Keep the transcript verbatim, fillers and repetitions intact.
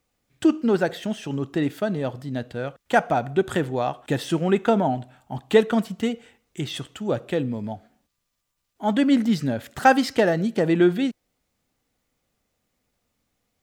toutes nos actions sur nos téléphones et ordinateurs, capables de prévoir quelles seront les commandes, en quelle quantité et surtout à quel moment. En deux mille dix-neuf, Travis Kalanick avait levé